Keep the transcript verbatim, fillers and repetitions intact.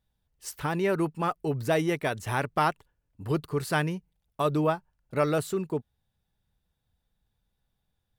स्थानीय रूपमा उब्जाइएका झारपात, भुत खुर्सानी, अदुवा र लसुनको